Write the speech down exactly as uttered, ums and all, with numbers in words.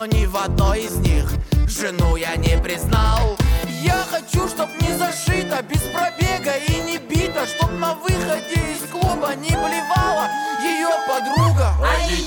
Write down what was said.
Ни в одной из них жену я не признал. Я хочу, чтоб не зашито, без пробега и не бита, чтоб на выходе из клуба не блевала ее подруга.